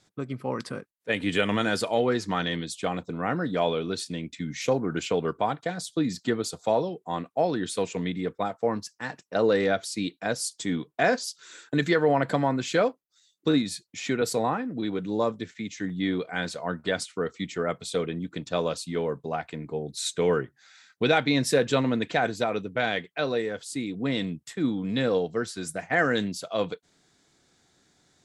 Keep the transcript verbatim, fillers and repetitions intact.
looking forward to it. Thank you, gentlemen. As always, my name is Jonathan Reimer. Y'all are listening to Shoulder to Shoulder Podcast. Please give us a follow on all your social media platforms at L A F C S two S. And if you ever want to come on the show, please shoot us a line. We would love to feature you as our guest for a future episode, and you can tell us your black and gold story. With that being said, gentlemen, the cat is out of the bag. L A F C win two nil versus the Herons of